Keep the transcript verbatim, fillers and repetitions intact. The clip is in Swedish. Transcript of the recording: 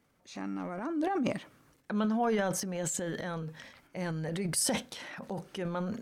känna varandra mer. Man har ju alltså med sig en, en ryggsäck och man